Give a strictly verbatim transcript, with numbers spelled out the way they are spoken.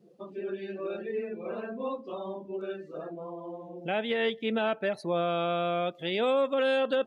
La vieille qui m'aperçoit crie au voleur de